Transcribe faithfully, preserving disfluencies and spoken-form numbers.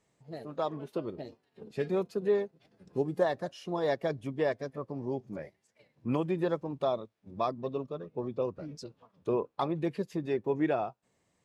ওটা আমি বুঝতে পেরেছি। সেটি হচ্ছে যে কবিতা এক এক সময় এক এক যুগে এক এক রকম রূপ নেয়। নদী যেরকম তার বাক বদল করে, কবিতাও তাই। তো আমি দেখেছি যে কবিরা